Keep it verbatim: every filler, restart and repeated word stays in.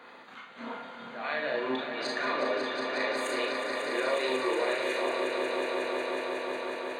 The island is covered by a thick, glowing white fog.